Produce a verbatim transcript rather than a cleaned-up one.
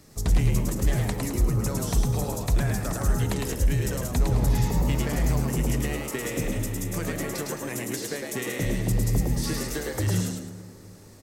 Put it into work, man, respect it. Sister,